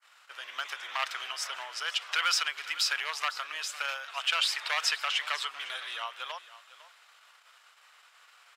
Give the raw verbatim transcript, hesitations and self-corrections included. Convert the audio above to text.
evenimente din martie o mie nouă sute nouăzeci, trebuie să ne gândim serios dacă nu este aceeași situație ca și cazul mineriadelor.